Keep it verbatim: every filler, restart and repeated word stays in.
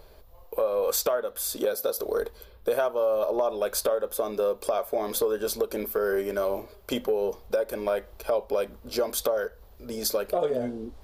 uh, startups. Yes, that's the word. They have a, a lot of like startups on the platform, so they're just looking for, you know, people that can like help like jumpstart these like oh, yeah. new